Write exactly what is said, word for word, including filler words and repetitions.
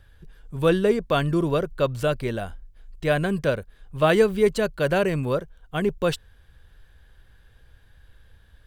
वल्लईपांडुरवर कब्जा केला, त्यानंतर वायव्येच्या कदारेमवर आणि पश्.